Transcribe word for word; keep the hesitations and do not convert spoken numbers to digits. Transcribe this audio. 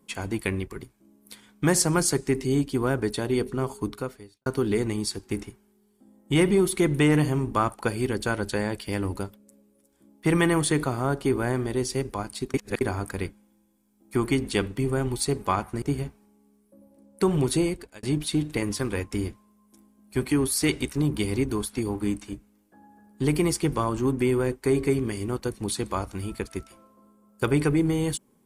शादी करनी पड़ी। मैं समझ सकती थी कि वह बेचारी अपना खुद का फैसला तो ले नहीं सकती थी, यह भी उसके बेरहम बाप का ही रचा रचाया खेल होगा। फिर मैंने उसे कहा कि वह मेरे से बातचीत करती रहा करे, क्योंकि जब भी वह मुझसे बात नहीं है तो मुझे एक अजीब सी टेंशन रहती है, क्योंकि उससे इतनी गहरी दोस्ती हो गई थी, लेकिन इसके बावजूद भी वह कई कई महीनों तक मुझसे बात नहीं करती थी। कभी कभी मैं ये